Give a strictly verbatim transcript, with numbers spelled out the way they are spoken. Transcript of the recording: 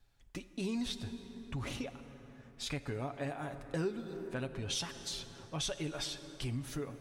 Det eneste, du her skal gøre, er at adlyde, hvad der bliver sagt, og så ellers gennemføre